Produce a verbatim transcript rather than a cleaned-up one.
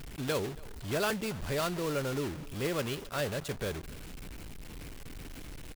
లో ఎలాంటి భయాందోళనలు లేవని ఆయన చెప్పారు.